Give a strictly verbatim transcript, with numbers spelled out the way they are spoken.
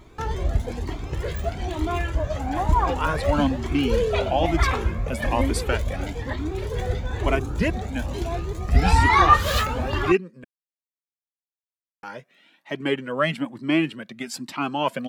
All eyes were on me all the time as the office fat guy. What I didn't know, and this is a problem, what I didn't know, I had made an arrangement with management to get some time off in